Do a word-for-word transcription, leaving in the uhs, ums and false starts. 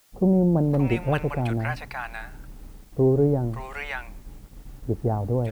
พรุ่งนี้มันวันหยุดราชการนะรู้หรือยังรู้หรือยังหยุดยาวด้วย